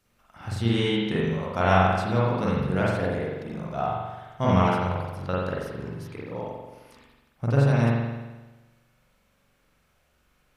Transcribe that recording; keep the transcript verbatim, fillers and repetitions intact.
走りというものから違うことにずらしてあげるっていうのが、まあ、マラソンのコツだったりするんですけど、私はね、